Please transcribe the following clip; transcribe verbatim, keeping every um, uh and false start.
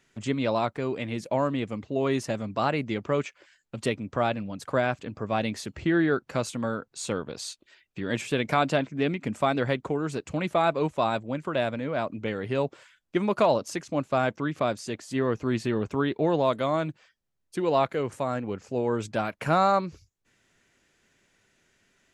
Jimmy Alaco and his army of employees have embodied the approach of taking pride in one's craft and providing superior customer service. If you're interested in contacting them, you can find their headquarters at twenty-five oh five Winford Avenue out in Berry Hill. Give them a call at six one five, three five six, zero three zero three or log on to alaco fine wood floors dot com.